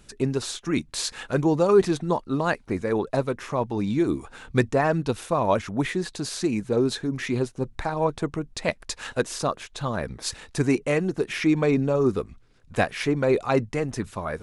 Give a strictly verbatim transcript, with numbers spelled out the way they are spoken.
in the streets, and although it is not likely they will ever trouble you, Madame Defarge wishes to see those whom she has the power to protect at such times, to the end that she may know them, that she may identify them.